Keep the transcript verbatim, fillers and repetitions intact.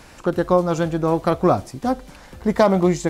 Na przykład jako narzędzie do kalkulacji, tak? Klikamy guziczek